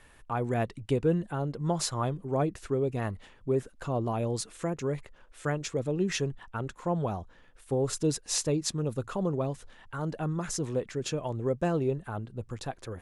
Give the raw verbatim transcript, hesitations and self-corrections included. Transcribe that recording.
I read Gibbon and Mosheim right through again, with Carlyle's Frederick, French Revolution and Cromwell, Forster's Statesmen of the Commonwealth, and a massive literature on the rebellion and the Protectorate.